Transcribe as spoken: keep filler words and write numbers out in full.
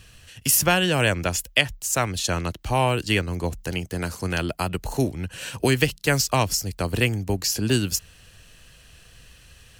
I Sverige har endast ett samkönat par genomgått en internationell adoption och i veckans avsnitt av Regnbågsliv